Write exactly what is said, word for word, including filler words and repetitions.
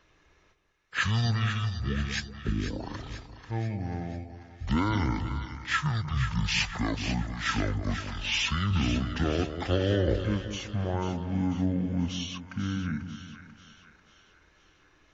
Judy was born. Hello. Then, Judy discovered Jumbo Casino dot com. It's my little escape.